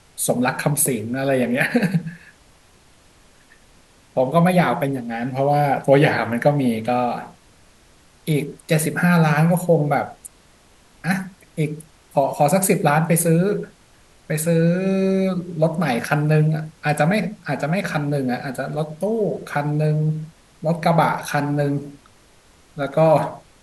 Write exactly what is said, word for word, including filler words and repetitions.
สมรักคำสิงอะไรอย่างเงี้ยผมก็ไม่อยากเป็นอย่างนั้นเพราะว่าตัวอย่างมันก็มีก็อีกเจ็ดสิบห้าล้านก็คงแบบอ่ะอีกขอขอสักสิบล้านไปซื้อไปซื้อรถใหม่คันหนึ่งอะอาจจะไม่อาจจะไม่คันหนึ่งอ่ะอาจจะรถตู้คันหนึ่งรถกระบะคันหนึ่งแล้วก็